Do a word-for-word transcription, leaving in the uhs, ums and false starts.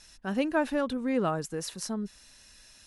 I think I failed to realise this for some